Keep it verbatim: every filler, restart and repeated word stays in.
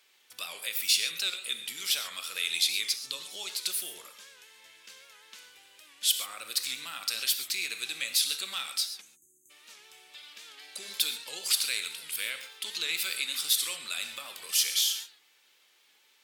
Bouw efficiënter en duurzamer gerealiseerd dan ooit tevoren. Sparen we het klimaat en respecteren we de menselijke maat. Komt een oogstrelend ontwerp tot leven in een gestroomlijnd bouwproces.